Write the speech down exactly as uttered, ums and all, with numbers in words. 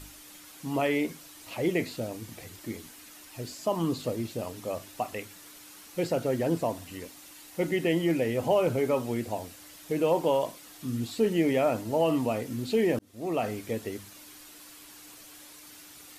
唔係體力上嘅疲倦，係心水上嘅乏力。佢實在忍受唔住，佢決定要離開佢嘅會堂，去到一個唔需要有人安慰、唔需要人鼓勵嘅地步。